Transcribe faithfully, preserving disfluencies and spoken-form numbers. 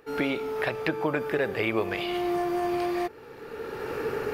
கற்றுக் கொடுக்கிற தெய்வமே,